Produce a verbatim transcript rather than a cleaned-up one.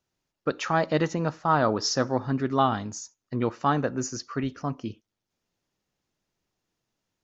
But try editing a file with several hundred lines, and you'll find that this is pretty clunky.